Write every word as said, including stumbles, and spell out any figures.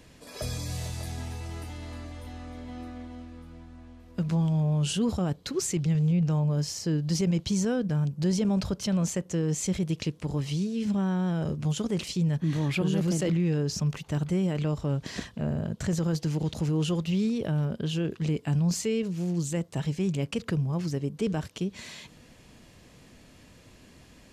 Bonjour à tous et bienvenue dans ce deuxième épisode, un deuxième entretien dans cette série des clés pour vivre. Bonjour Delphine. Bonjour. Je vous salue sans plus tarder. Alors, euh, très heureuse de vous retrouver aujourd'hui. Euh, je l'ai annoncé, vous êtes arrivée il y a quelques mois, vous avez débarqué